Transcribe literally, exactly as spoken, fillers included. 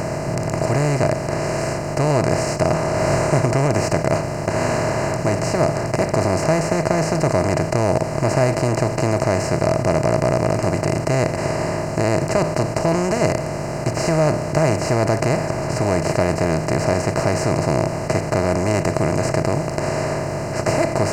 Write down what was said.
これ以外どうでしたどうでしたか。まあ、一番結構その再生回数とかを見ると、まあ、最近直近の回数がバラバラバラバラ伸びていて、でちょっと飛んでいちわだいいちわだけすごい聞かれてるっていう再生回数のその結果が見えてくるんですけど、結構